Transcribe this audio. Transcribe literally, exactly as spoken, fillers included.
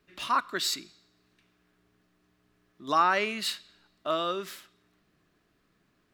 hypocrisy, lies of